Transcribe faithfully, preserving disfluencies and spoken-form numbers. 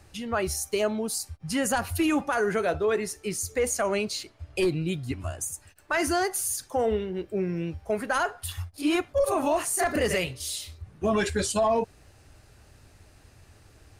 Hoje nós temos desafio para os jogadores, especialmente enigmas. Mas antes, com um convidado que, por favor, se apresente. Boa noite, pessoal.